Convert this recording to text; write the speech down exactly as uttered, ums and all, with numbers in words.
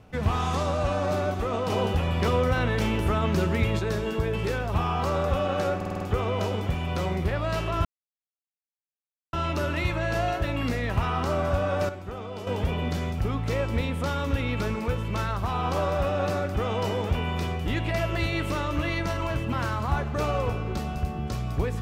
Heart broke, you're running from the reason with your heart broke. Don't give up on believing in me. Heart broke, who kept me from leaving with my heart broke? You kept me from leaving with my heart broke. With